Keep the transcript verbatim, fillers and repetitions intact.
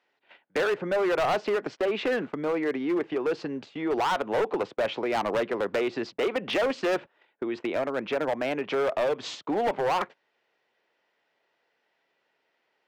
Very familiar to us here at the station, and familiar to you if you listen to Live and Local, especially on a regular basis. David Joseph, who is the owner and general manager of School of Rock.